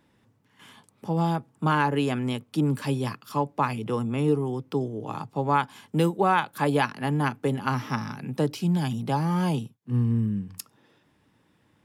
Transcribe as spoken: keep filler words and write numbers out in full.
เพราะว่ามาเรียมเนี่ยกินขยะเข้าไปโดยไม่รู้ตัวเพราะว่านึกว่าขยะนั้นน่ะเป็นอาหารแต่ที่ไหนได้อืม